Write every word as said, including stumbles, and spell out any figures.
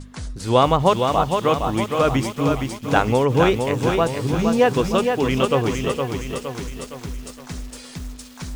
যোৱা মাহত পাত্ৰত ৰুই থোৱা বীজটো ডাঙৰ হৈ এজোপা ধুনীয়া গছত পৰিণত হৈছে।